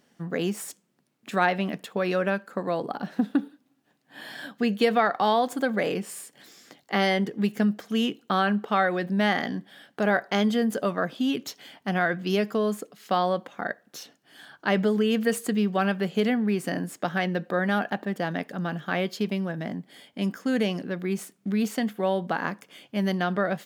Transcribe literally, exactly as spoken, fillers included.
race driving a Toyota Corolla. We give our all to the race, and we complete on par with men, but our engines overheat and our vehicles fall apart. I believe this to be one of the hidden reasons behind the burnout epidemic among high-achieving women, including the re- recent rollback in the number of